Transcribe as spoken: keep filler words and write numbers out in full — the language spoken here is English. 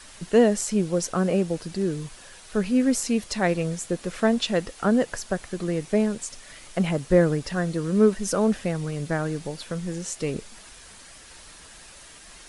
This he was unable to do, for he received tidings that the French had unexpectedly advanced, and had barely time to remove his own family and valuables from his estate.